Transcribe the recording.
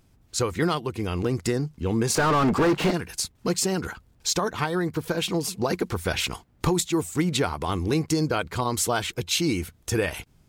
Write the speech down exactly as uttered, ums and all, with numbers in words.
So if you're not looking on LinkedIn, you'll miss out on great candidates like Sandra. Start hiring professionals like a professional. Post your free job on linkedin dot com slash achieve today.